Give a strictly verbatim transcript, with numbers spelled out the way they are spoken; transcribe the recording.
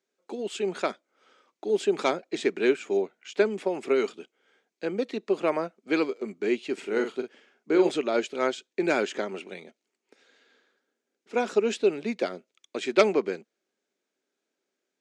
Kol Simcha. Kol Simcha is Hebreeuws voor stem van vreugde. En met dit programma willen we een beetje vreugde bij onze luisteraars in de huiskamers brengen. Vraag gerust een lied aan als je dankbaar bent.